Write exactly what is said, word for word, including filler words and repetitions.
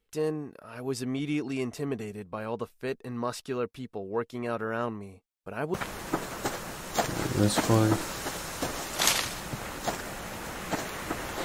in, I was immediately intimidated by all the fit and muscular people working out around me, but I would... That's fine.